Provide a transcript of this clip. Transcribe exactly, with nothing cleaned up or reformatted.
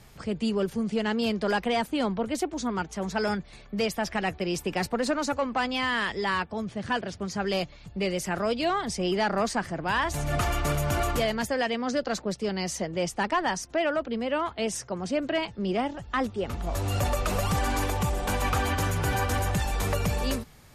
objetivo, el funcionamiento, la creación? ¿Por qué se puso en marcha un salón de estas características? Por eso nos acompaña la concejal responsable de desarrollo, enseguida Rosa Gervás. Y además te hablaremos de otras cuestiones destacadas. Pero lo primero es, como siempre, mirar al tiempo.